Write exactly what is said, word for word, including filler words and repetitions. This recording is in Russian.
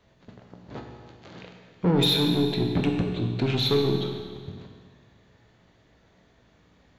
Ой, салют, я перепутал, ты же салют.